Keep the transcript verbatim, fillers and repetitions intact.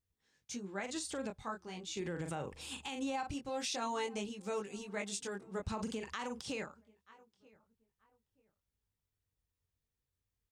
to register the Parkland shooter to vote. And yeah, people are showing that he voted, he registered Republican. I don't care.